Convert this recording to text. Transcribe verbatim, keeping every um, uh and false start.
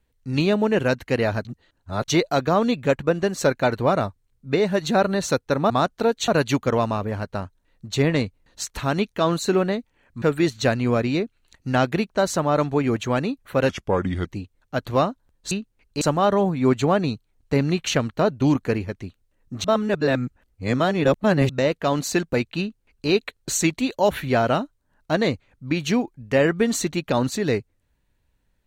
નિયમોને રદ કર્યા હતા, જે અગાઉની ગઠબંધન સરકાર દ્વારા બે હજાર ને સત્તરમાં માત્ર છ રજૂ કરવામાં આવ્યા હતા, જેણે સ્થાનિક કાઉન્સિલોને છવ્વીસ જાન્યુઆરીએ નાગરિકતા સમારંભો યોજવાની ફરજ પાડી હતી અથવા એ સમારોહ યોજવાની તેમની ક્ષમતા દૂર કરી હતી. જામને બ્લેમ એમાંની રફાને બે કાઉન્સિલ પૈકી એક સિટી ઓફ યારા અને બીજું ડેર્બિન સિટી કાઉન્સિલે